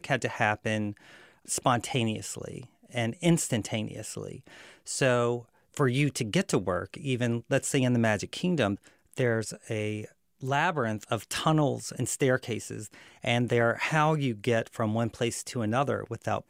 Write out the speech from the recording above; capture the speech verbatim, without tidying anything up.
had to happen spontaneously and instantaneously. So for you to get to work, even let's say in the Magic Kingdom, there's a labyrinth of tunnels and staircases, and they're how you get from one place to another without